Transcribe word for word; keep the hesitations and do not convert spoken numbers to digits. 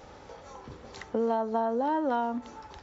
ла ла ла ла